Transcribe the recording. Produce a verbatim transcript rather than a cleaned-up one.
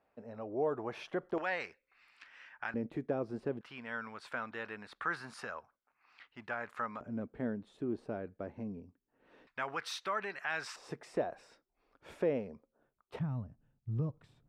an award was stripped away. And in two thousand seventeen, Aaron was found dead in his prison cell. He died from an apparent suicide by hanging. Now, what started as success, fame, talent, looks,